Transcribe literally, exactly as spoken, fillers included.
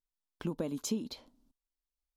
Globalitet.